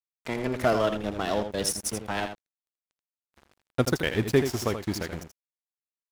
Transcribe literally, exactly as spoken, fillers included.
I'm gonna try loading in my old base and see if I have. That's okay. It takes us like two seconds.